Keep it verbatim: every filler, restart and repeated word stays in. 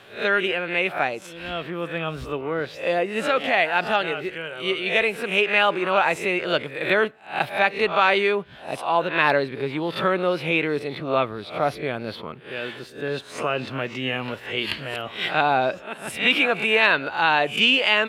thirty M M A fights. You know, people think I'm just the worst. Uh, it's okay. I'm telling you. you you're getting some hate mail, but you know what? I say, look, if they're affected by you, that's all that matters because you will turn those haters into lovers. Trust me on this one. Yeah, just, just slide into my D M with hate mail. Uh, speaking of D M, uh, D M